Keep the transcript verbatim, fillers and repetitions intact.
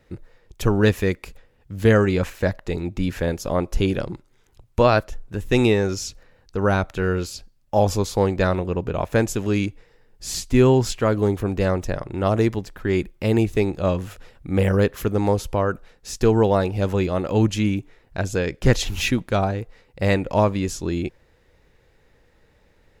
terrific, very affecting defense on Tatum. But the thing is, the Raptors also slowing down a little bit offensively, still struggling from downtown, not able to create anything of merit for the most part, still relying heavily on O G as a catch and shoot guy, and obviously